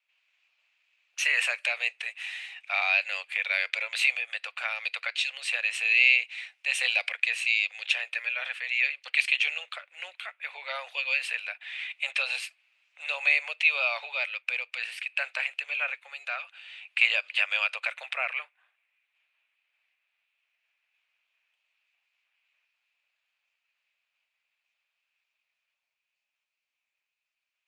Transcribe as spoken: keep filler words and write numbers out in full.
Sí, exactamente. Ah, no, qué rabia, pero sí me, me toca, me toca chismosear ese de, de Zelda porque sí, mucha gente me lo ha referido y porque es que yo nunca, nunca he jugado un juego de Zelda. Entonces, no me he motivado a jugarlo, pero pues es que tanta gente me lo ha recomendado que ya, ya me va a tocar comprarlo.